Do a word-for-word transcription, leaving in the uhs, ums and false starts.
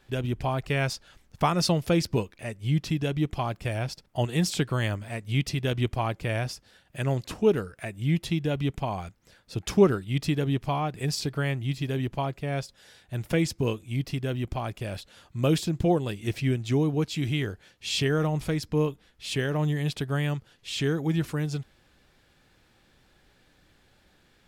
W Podcast. Find us on Facebook at U T W Podcast, on Instagram at U T W Podcast, and on Twitter at U T W Pod. So Twitter, U T W Pod, Instagram, U T W Podcast, and Facebook, U T W Podcast. Most importantly, if you enjoy what you hear, share it on Facebook, share it on your Instagram, share it with your friends and